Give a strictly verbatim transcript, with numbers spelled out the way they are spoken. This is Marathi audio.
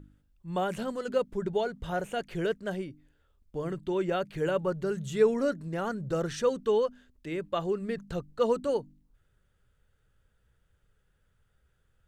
माझा मुलगा फुटबॉल फारसा खेळत नाही, पण तो या खेळाबद्दल जेवढं ज्ञान दर्शवतो ते पाहून मी थक्क होतो.